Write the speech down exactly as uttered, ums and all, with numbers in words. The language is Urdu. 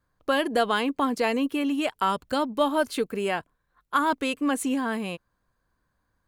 پر دوائیں پہنچانے کے لیے آپ کا بہت شکریہ۔ آپ ایک مسیحا ہیں۔